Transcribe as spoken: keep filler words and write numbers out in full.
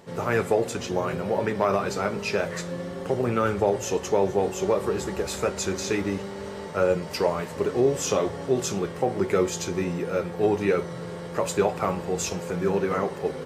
the higher voltage line, and what I mean by that is I haven't checked, probably nine volts or twelve volts or whatever it is that gets fed to the C D um, drive, but it also ultimately probably goes to the um, audio, perhaps the op amp or something, the audio output.